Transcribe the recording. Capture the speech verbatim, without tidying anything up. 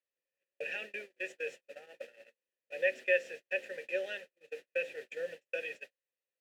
But how new is this phenomenon? My next guest is Petra McGillen, who is a professor of German studies at